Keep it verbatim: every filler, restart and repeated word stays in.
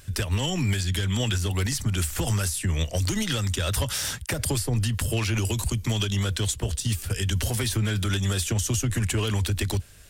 alternants, mais également des organismes de formation. En deux mille vingt-quatre, quatre cent dix projets de recrutement d'animateurs sportifs et de professionnels de l'animation socioculturelle ont été